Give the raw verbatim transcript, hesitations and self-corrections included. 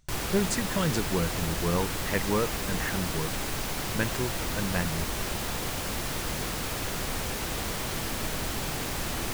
There are two kinds of work in the world, headwork and handwork, mental and manual.